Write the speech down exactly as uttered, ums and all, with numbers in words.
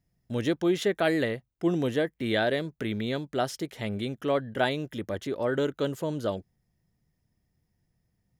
म्हजे पयशे काडले, पूण म्हज्या TRM premium plastic hanging cloth drying क्लिपाची order confirm जावंक